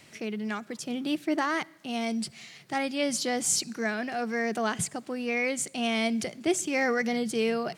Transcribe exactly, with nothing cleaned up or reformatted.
created an opportunity for that, and that idea has just grown over the last couple years. And this year we're going to do